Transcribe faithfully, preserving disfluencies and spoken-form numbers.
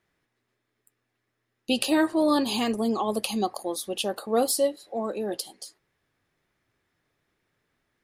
Be careful on handling all the chemicals which are corrosive or irritant.